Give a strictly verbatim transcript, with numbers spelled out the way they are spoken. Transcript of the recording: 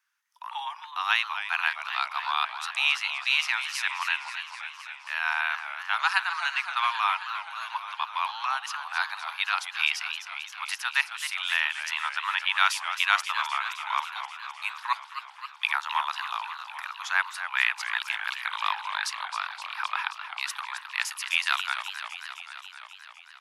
On aivan päräyttävää kamaa. Se biisi, biisi on siis semmonen, ää, tää on vähän tämmönen niinku tavallaan uumottava ballaadi, semmonen aika niinku hidas biisi. Mut sit se on tehty silleen, että siinä on tämmönen hidas, hidas tavallaan niinku alku-intro, mikä on samalla sen laulun kertoo. Se ei ole, että se melkein pelkkänä lauluna ja siinä on vaan ihan vähän instrumenttia ja sit se biisi alkaa.